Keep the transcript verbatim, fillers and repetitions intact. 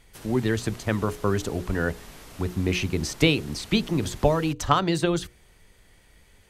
for their September first opener with Michigan State. And speaking of Sparty, Tom Izzo's